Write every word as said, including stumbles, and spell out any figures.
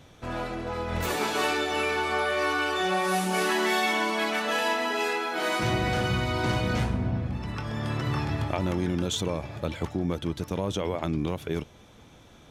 عناوين النشرة: الحكومة تتراجع عن رفع